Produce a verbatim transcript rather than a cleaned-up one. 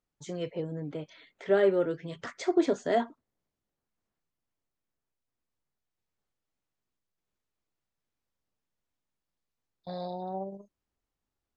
나중에 배우는데 드라이버를 그냥 딱 쳐보셨어요? 어,